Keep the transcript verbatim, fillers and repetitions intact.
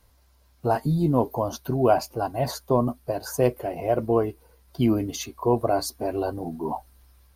La ino konstruas la neston per sekaj herboj, kiujn ŝi kovras per lanugo.